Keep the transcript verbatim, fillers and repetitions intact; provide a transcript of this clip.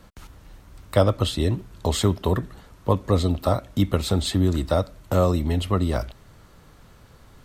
Cada pacient, al seu torn, pot presentar hipersensibilitat a aliments variats.